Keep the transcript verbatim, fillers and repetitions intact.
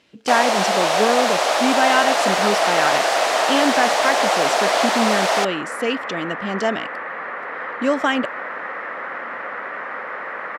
dive into the world of prebiotics and postbiotics and best practices for keeping your employees safe during the pandemic. You'll find